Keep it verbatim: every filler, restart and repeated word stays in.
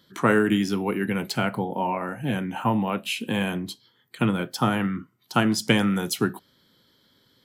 priorities of what you're going to tackle are and how much and kind of that time time span that's required.